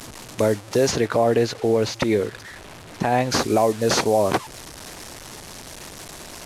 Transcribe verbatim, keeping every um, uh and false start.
but this record is oversteered. Thanks Loudness War.